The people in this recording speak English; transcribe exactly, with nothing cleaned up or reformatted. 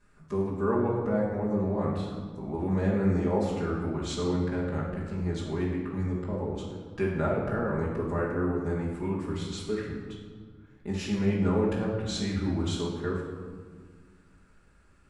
Though the girl looked back more than once, the little man in the ulster, who was so intent on picking his way between the puddles, did not apparently provide her with any food for suspicions, and she made no attempt to see who was so careful.